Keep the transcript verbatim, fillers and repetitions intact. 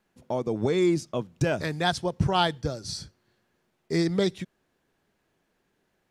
are the ways of death. And that's what pride does. It makes you